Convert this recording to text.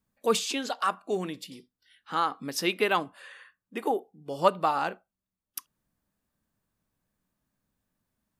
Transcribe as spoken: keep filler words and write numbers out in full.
Questions आपको होनी चाहिए। हाँ मैं सही कह रहा हूं। देखो बहुत बार